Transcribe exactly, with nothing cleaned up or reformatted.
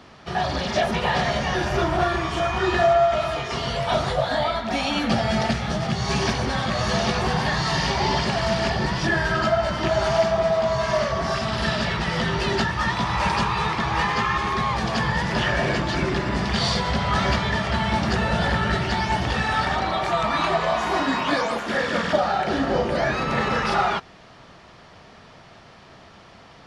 Only just begun. It's the rage of the earth. It's the only one. Beware.